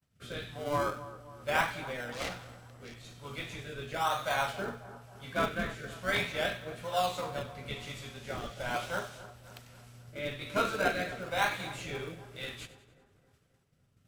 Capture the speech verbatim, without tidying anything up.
percent more vacuum area, which will get you to the job faster. You've got an extra spray jet, which will also help to get you to the job faster. And because of that extra vacuum shoe, it's